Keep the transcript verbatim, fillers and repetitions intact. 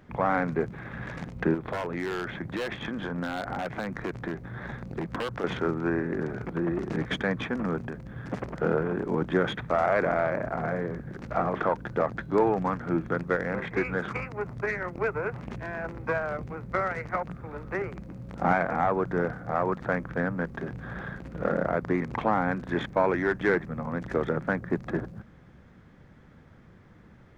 inclined to, to follow your suggestions, and I, I think that the, the purpose of the the extension would uh, would justify it. I, I I'll talk to Doctor Goldman, who's been very interested he, in this. He was there with us and uh, was very helpful indeed. I, I would uh, I would think then that uh, uh, I'd be inclined to just follow your judgment on it, because I think that. Uh,